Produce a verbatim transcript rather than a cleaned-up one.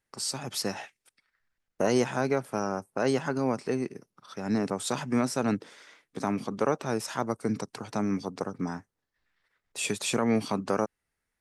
الصاحب ساحب في أي حاجة، ففي أي حاجة هو هتلاقي. يعني لو صاحبي مثلا بتاع مخدرات هيسحبك انت تروح تعمل مخدرات معاه، تش- تشربوا مخدرات.